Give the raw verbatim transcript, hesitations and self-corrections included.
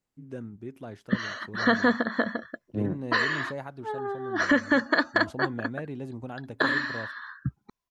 جدا بيطلع يشتغل شغلانه من دي. مم. لان لان مش اي حد بيشتغل مصمم. مصمم معماري لازم يكون عندك خبره